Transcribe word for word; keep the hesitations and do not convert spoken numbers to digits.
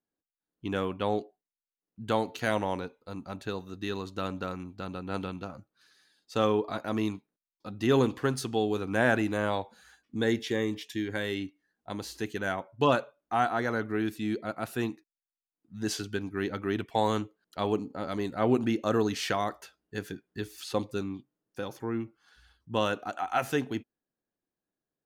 you know, don't don't count on it un, until the deal is done, done, done, done, done, done, done. So, I, I mean, a deal in principle with a natty now may change to, hey, I'm going to stick it out. But I, I got to agree with you. I, I think this has been agreed, agreed upon. I wouldn't, I mean, I wouldn't be utterly shocked if it, if something fell through. But I, I think we